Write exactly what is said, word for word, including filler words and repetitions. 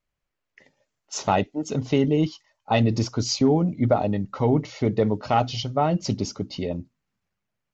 Zweitens empfehle ich, eine Diskussion über einen Code für demokratische Wahlen zu diskutieren.